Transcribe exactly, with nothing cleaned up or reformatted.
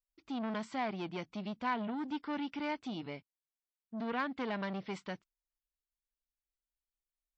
in una serie di attività ludico-ricreative. Durante la manifestazione